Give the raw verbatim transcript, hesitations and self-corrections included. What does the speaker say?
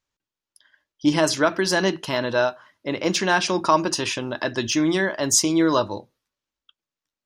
He has represented Canada in international competition at the junior and senior level.